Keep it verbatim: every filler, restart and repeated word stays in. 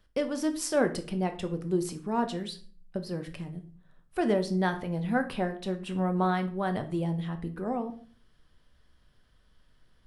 "It was absurd to connect her with Lucy Rogers," observed Kenneth, "for there's nothing in her character to remind one of the unhappy girl."